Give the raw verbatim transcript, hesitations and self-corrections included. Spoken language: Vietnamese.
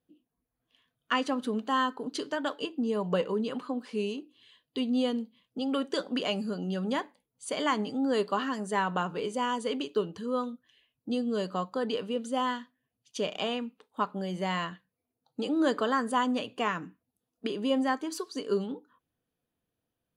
Ai trong chúng ta cũng chịu tác động ít nhiều bởi ô nhiễm không khí. Tuy nhiên, những đối tượng bị ảnh hưởng nhiều nhất sẽ là những người có hàng rào bảo vệ da dễ bị tổn thương, như người có cơ địa viêm da, trẻ em hoặc người già. Những người có làn da nhạy cảm, bị viêm da tiếp xúc dị ứng,